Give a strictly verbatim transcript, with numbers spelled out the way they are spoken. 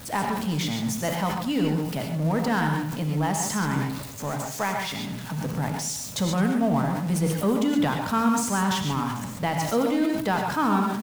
applications that help you get more done in less time for a fraction of the price. To learn more, visit odoo dot com slash moth. That's odoo dot com